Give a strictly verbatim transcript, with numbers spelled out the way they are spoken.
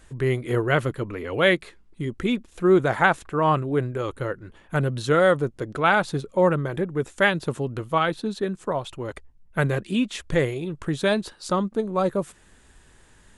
Being irrevocably awake, you peep through the half-drawn window-curtain, and observe that the glass is ornamented with fanciful devices in frostwork, and that each pane presents something like a